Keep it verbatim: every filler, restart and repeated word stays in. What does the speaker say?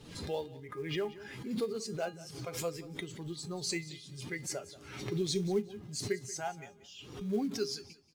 Paulo, de microrregião, em todas as cidades, para fazer com que os produtos não sejam desperdiçados. Produzir muito, desperdiçar menos. Muitas